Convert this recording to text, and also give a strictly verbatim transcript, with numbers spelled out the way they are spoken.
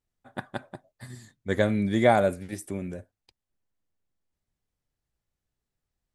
ده كان بيجي على سبيستون ده.